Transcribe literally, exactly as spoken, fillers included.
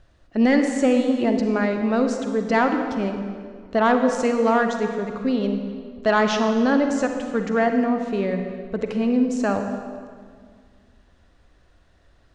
And then say ye unto my most redoubted king, that I will say largely for the queen, that I shall none accept for dread nor fear, but the king himself.